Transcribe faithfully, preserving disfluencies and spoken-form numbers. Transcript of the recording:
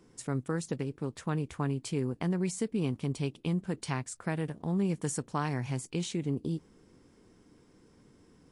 from first of April twenty twenty-two, and the recipient can take input tax credit only if the supplier has issued an E